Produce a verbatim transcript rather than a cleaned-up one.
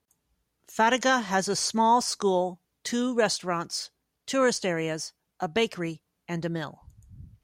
Fataga has a small school, two restaurants, tourist areas, a bakery and a mill.